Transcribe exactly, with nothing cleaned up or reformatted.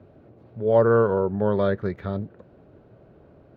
water, or more likely con